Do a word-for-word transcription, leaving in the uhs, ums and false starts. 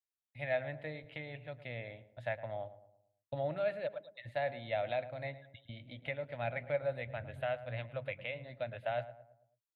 Generalmente, ¿qué es lo que, o sea, como, como uno a veces se pone a pensar y a hablar con ellos, y, y qué es lo que más recuerdas de cuando estabas, por ejemplo, pequeño y cuando estabas